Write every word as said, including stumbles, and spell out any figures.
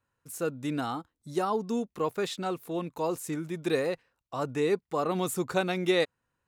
ಸದ್ದಿನ ಯಾವ್ದೂ professional phone calls ಇಲ್ದಿದ್ರೆ ಅದೇ ಪರಮಸುಖ ನಂಗೆ.